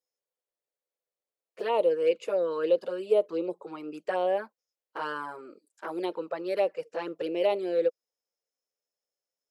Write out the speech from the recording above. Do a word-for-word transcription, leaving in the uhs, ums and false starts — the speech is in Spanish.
Claro, de hecho, el otro día tuvimos como invitada a, a una compañera que está en primer año de